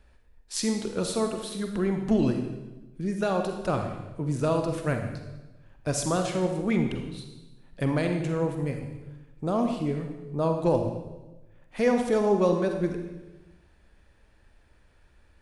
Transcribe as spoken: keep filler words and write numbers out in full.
seemed a sort of supreme bully, without a tie, without a friend, a smasher of windows, a manager of men, now here, now gone. Hail fellow, well met with